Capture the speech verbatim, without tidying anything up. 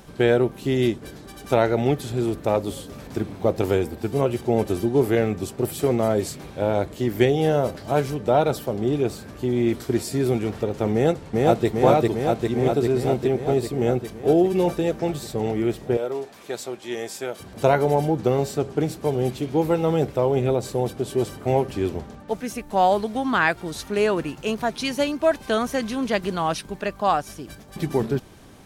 Espero que traga muitos resultados através do Tribunal de Contas, do governo, dos profissionais, uh, que venha ajudar as famílias que precisam de um tratamento adequado, adequado e muitas vezes não têm o conhecimento ou não têm a condição. E eu espero que essa audiência traga uma mudança, principalmente governamental, em relação às pessoas com autismo. O psicólogo Marcos Fleury enfatiza a importância de um diagnóstico precoce. Muito importante.